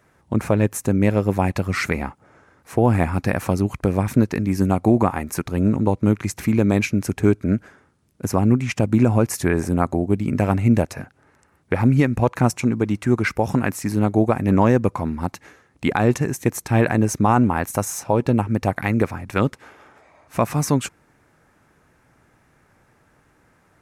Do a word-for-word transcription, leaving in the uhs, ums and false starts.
und verletzte mehrere weitere schwer. Vorher hatte er versucht, bewaffnet in die Synagoge einzudringen, um dort möglichst viele Menschen zu töten. Es war nur die stabile Holztür der Synagoge, die ihn daran hinderte. Wir haben hier im Podcast schon über die Tür gesprochen, als die Synagoge eine neue bekommen hat. Die alte ist jetzt Teil eines Mahnmals, das heute Nachmittag eingeweiht wird. Verfassungs